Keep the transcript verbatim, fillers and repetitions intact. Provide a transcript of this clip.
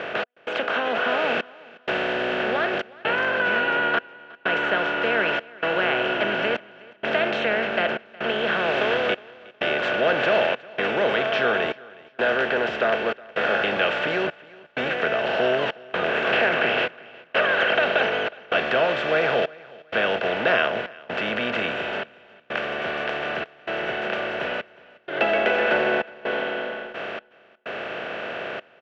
to call home. One myself very away in this adventure that brought me home. It's one dog heroic journey. Never gonna stop looking for her in the field for the whole family. A Dog's Way Home. Available now on D V D.